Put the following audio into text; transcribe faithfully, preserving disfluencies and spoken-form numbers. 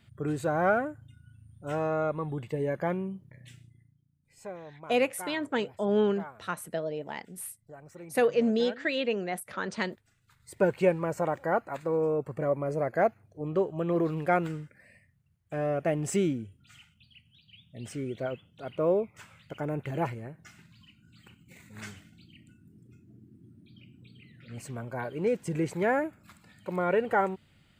berusaha uh, membudidayakan it expands my own possibility lens. So in me creating this content, sebagian masyarakat atau beberapa masyarakat untuk menurunkan uh, tensi tensi atau tekanan darah ya. Ini semangka. Ini jenisnya kemarin kami